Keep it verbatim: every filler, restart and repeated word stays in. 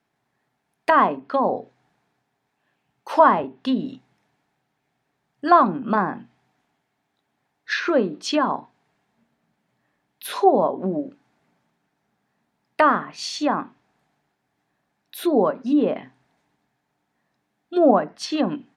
代购、快递、浪漫、睡觉、错误、大象、作业、墨镜。